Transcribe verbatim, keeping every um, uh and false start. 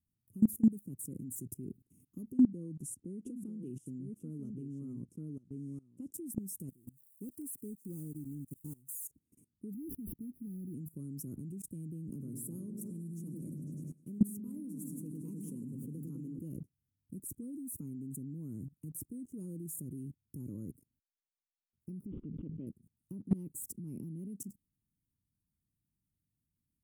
comes from the Fetzer Institute, helping build the spiritual foundation for a loving world. For a loving world. Fetzer's new study, What Does Spirituality Mean to Us?, reveals how spirituality informs our understanding of ourselves and each other, and inspires us to take action for the common good. Explore these findings and more at spirituality study dot org. I'm Kristen Tippett. Up next, my unedited